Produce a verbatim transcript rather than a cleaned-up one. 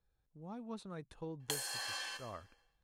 Why wasn't I told this at the start?